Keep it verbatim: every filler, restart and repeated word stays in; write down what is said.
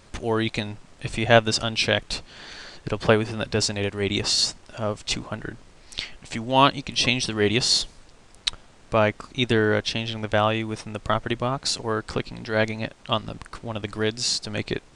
or you can, if you have this unchecked, it'll play within that designated radius of two hundred. If you want, you can change the radius by either uh, changing the value within the property box or clicking and dragging it on the one of the grids to make it